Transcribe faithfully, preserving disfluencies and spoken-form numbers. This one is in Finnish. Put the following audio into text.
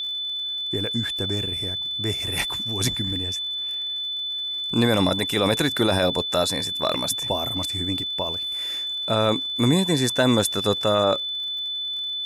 vielä yhtä verheä, vehreä kuin vuosikymmeniä sitten. Nimenomaan, että ne kilometrit kyllä helpottaa siinä sitten varmasti. Varmasti hyvinkin paljon. Öö, mä mietin siis tämmöistä, tota,